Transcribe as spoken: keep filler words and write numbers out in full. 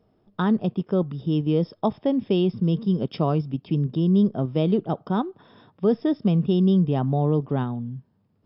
Unethical behaviours often face making a choice between gaining a valued outcome versus maintaining their moral ground.